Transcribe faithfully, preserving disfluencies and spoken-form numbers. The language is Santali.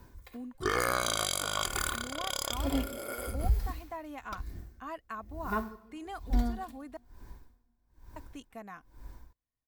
ᱩᱱᱠᱩ ᱱᱚᱣᱟ ᱴᱷᱟᱶ ᱨᱮ ᱵᱚᱱ ᱛᱟᱦᱮᱸ ᱫᱟᱲᱮᱭᱟᱜᱼᱟ ᱟᱨ ᱟᱵᱚᱣᱟᱜ ᱛᱤᱱᱟᱹᱜ ᱩᱥᱟᱹᱨᱟ ᱦᱩᱭ ᱞᱟᱹᱠᱛᱤᱜ ᱠᱟᱱᱟ ᱾